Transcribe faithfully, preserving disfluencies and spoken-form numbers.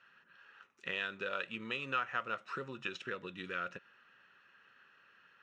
And uh, you may not have enough privileges to be able to do that.